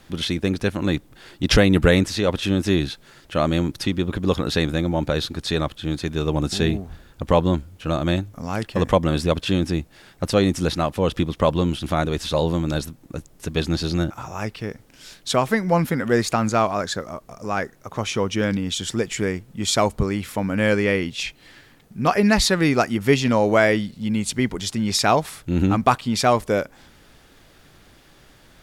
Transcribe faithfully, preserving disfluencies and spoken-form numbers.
but to see things differently. You train your brain to see opportunities. Do you know what I mean? Two people could be looking at the same thing, and one person could see an opportunity, the other one would see Ooh. a problem. Do you know what I mean? I like it. Well, the problem is the opportunity. That's why you need to listen out for, is people's problems and find a way to solve them, and there's the, the business, isn't it? I like it. So I think one thing that really stands out, Alex, uh, like across your journey, is just literally your self-belief from an early age. Not in necessarily like your vision or where you need to be, but just in yourself, mm-hmm. and backing yourself that